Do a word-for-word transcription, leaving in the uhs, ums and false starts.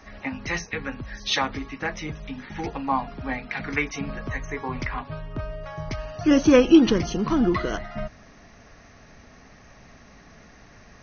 and tax event shall be deducted in full amount when calculating the taxable income. 热线运转情况如何？